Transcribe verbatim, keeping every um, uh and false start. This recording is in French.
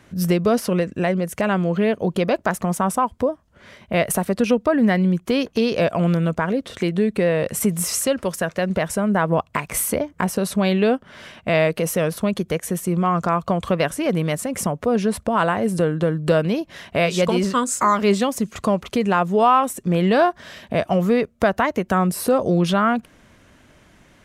du débat sur l'aide médicale à mourir au Québec parce qu'on s'en sort pas. Euh, ça fait toujours pas l'unanimité et euh, on en a parlé toutes les deux que c'est difficile pour certaines personnes d'avoir accès à ce soin-là, euh, que c'est un soin qui est excessivement encore controversé. Il y a des médecins qui sont pas juste pas à l'aise de, de le donner. Euh, il y a des, en région, c'est plus compliqué de l'avoir, mais là, euh, on veut peut-être étendre ça aux gens